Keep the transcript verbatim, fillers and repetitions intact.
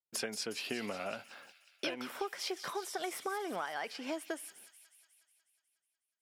sense of humour. Yeah, well, because she's constantly smiling, right? Like she has this